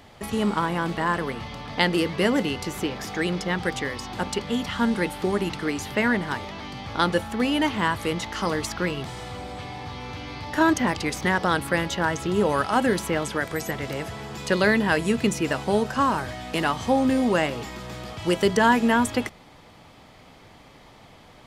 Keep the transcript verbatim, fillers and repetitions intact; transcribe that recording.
lithium-ion battery, and the ability to see extreme temperatures up to eight hundred forty degrees Fahrenheit on the three and a half inch color screen. Contact your Snap-on franchisee or other sales representative to learn how you can see the whole car in a whole new way with the diagnostic